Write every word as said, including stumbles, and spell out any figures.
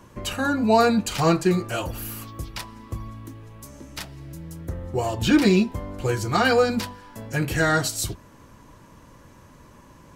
Turn one Taunting Elf. While Jimmy plays an island and casts